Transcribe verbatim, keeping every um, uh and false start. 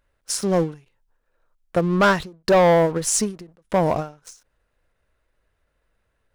Slowly the mighty door receded before us.